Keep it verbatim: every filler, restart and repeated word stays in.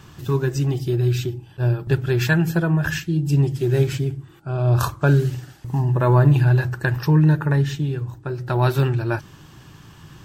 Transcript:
توګه ځینې کېدای شي ډپریشن سره مخ شي، ځینې کېدای شي خپل رواني حالت کنټرول نه کړی شي او خپل توازن له لاسه